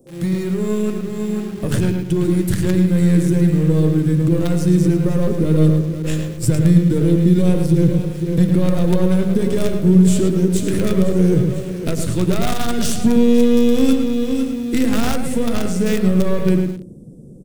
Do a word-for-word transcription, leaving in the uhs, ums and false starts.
بیرون آخه دوید خیمه زین العابدین کن عزیز برادرم زمین داره میلرزه انگار عوالم دگرگون شده چه خبره از خودش بود این حرف از زین العابدین